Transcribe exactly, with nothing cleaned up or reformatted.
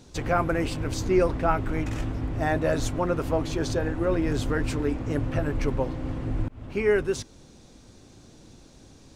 It's a combination of steel, concrete, and as one of the folks just said, it really is virtually impenetrable. Here, this